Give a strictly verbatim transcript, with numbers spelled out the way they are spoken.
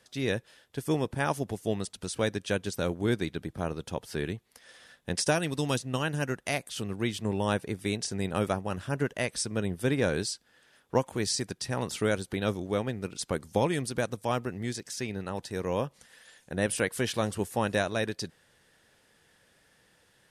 year to film a powerful performance to persuade the judges they were worthy to be part of the top thirty. And starting with almost nine hundred acts from the regional live events and then over one hundred acts submitting videos, Rockquest said the talent throughout has been overwhelming, that it spoke volumes about the vibrant music scene in Aotearoa. And Abstract Fish Lungs will find out later today.